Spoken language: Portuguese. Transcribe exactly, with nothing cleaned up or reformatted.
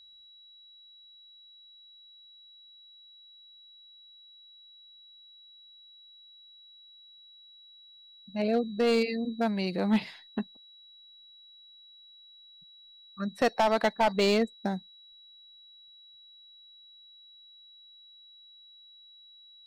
Meu Deus, amiga, mas onde você estava com a cabeça?